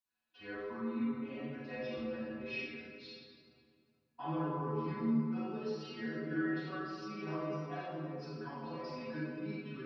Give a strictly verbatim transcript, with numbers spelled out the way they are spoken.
care for you and potential beneficiaries. I'm going to review the list here. You're going to start to see how these elements of complexity could lead to